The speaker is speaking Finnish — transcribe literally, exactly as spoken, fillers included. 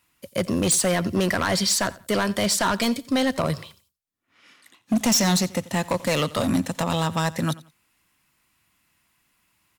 että missä ja minkälaisissa tilanteissa agentit meillä toimii. Mitä se on sitten tämä kokeilutoiminta tavallaan vaatinut